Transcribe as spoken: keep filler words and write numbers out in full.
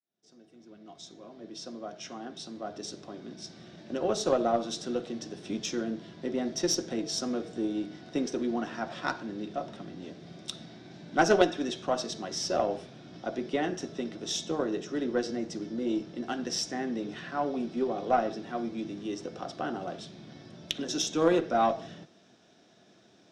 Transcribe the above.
Some of the things that went not so well, maybe some of our triumphs, some of our disappointments. And it also allows us to look into the future and maybe anticipate some of the things that we want to have happen in the upcoming year. And as I went through this process myself, I began to think of a story that's really resonated with me in understanding how we view our lives and how we view the years that pass by in our lives. And it's a story about